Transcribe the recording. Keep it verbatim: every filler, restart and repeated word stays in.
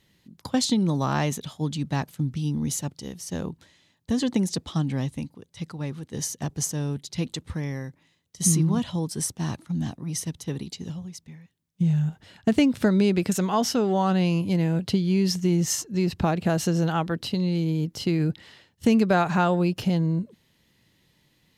questioning the lies that hold you back from being receptive. So those are things to ponder, I think, take away with this episode, to take to prayer, to see mm-hmm. what holds us back from that receptivity to the Holy Spirit. Yeah. I think for me, because I'm also wanting, you know, to use these these podcasts as an opportunity to think about how we can